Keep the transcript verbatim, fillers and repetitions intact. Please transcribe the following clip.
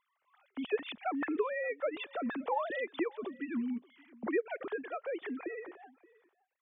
이천십삼 년도에 건십삼 년도에 기업소득 비중이 무려 팔 퍼센트가 가까이 증가해